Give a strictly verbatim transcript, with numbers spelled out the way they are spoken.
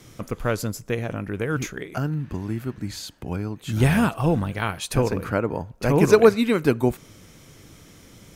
of the presents that they had under their tree. Unbelievably spoiled child. Yeah. Oh my gosh. Totally. That's incredible. Because totally. It was, you didn't have to go